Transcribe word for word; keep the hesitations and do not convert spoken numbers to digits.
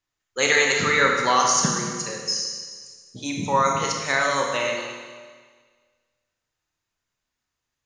Later in the career of Los Cerritos, he formed his parallel band.